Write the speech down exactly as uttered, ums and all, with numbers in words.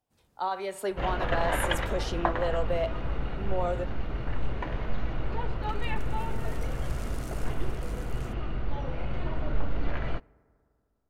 Obviously, one of us is pushing a little bit more than...